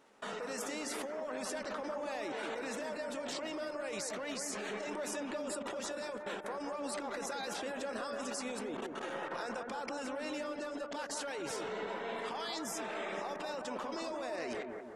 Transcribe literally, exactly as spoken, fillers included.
It is these four who start to come away. It is now down to a three-man race. Grease, Ingerson goes to push it out from Rosecock. That is Peter John Hines, excuse me. And the battle is really on down the back straight. Hines of Belgium coming away.